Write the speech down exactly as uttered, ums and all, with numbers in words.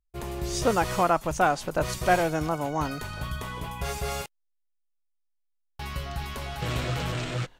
Still not caught up with us, but that's better than level one.